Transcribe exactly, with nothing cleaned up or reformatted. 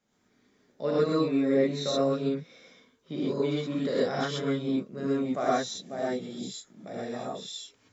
Although we rarely saw him, he always greeted us when he when we passed by his by the house.